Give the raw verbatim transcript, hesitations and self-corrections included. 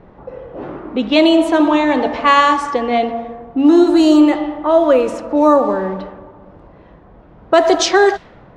beginning somewhere in the past and then moving always forward. But the church